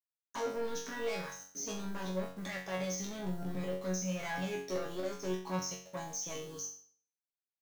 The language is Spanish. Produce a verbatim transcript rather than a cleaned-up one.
Algunos problemas, sin embargo, reaparecen en un número considerable de teorías del consecuencialismo.